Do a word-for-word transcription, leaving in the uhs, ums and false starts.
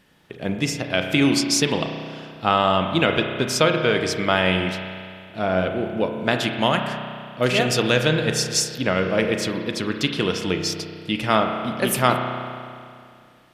And this uh, feels similar. Um, you know, but, but Soderbergh has made, uh, what, Magic Mike? Ocean's yep. Eleven? It's just, you know, it's a, it's a ridiculous list. You can't, you, you can't...